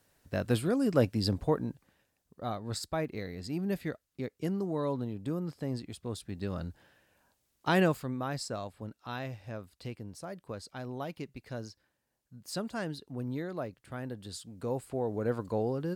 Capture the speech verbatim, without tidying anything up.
that there's really like these important uh, respite areas. Even if you're you're in the world and you're doing the things that you're supposed to be doing, I know for myself, when I have taken side quests, I like it because sometimes when you're like trying to just go for whatever goal it is,